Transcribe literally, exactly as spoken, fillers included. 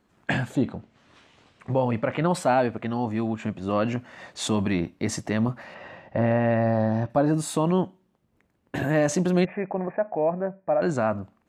ficam. Bom, e para quem não sabe, para quem não ouviu o último episódio sobre esse tema, é... paralisia do sono é simplesmente quando você acorda paralisado.